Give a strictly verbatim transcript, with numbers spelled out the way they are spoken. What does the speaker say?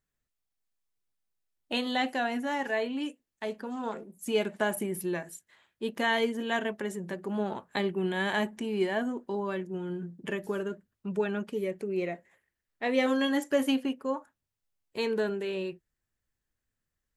En la cabeza de Riley hay como ciertas islas y cada isla representa como alguna actividad o o algún recuerdo bueno que ella tuviera. Había uno en específico en donde